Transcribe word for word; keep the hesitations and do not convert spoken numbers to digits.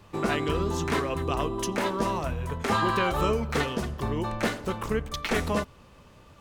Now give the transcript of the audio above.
Bangers were about to arrive with their vocal group, the Crypt Kicker.